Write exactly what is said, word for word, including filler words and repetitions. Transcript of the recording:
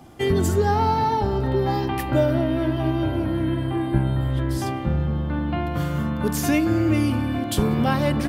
Love blackbirds would sing me to my dreams.